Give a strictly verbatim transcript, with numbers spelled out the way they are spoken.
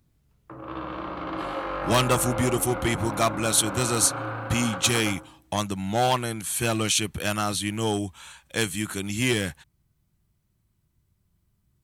Wonderful, beautiful people, God bless you. This is P J on the Morning Fellowship, and as you know, if you can hear